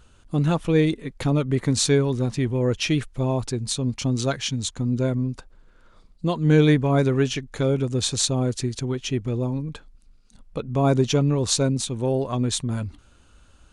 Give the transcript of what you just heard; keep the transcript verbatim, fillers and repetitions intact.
Unhappily, it cannot be concealed that he bore a chief part in some transactions condemned, not merely by the rigid code of the society to which he belonged, but by the general sense of all honest men.